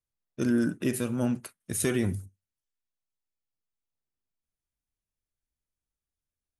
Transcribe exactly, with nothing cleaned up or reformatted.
الإيثر ممكن إثيريوم.